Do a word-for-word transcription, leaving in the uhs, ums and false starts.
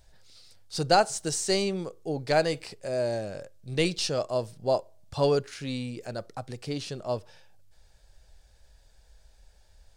So that's the same organic uh, nature of what poetry and application of